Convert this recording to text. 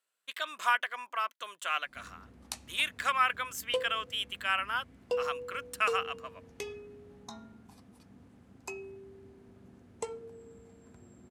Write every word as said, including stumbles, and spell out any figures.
एकं भाटकं प्राप्तुं चालकः दीर्घमार्गं स्वीकरोति इति कारणात् अहं क्रुद्धः अभवम्।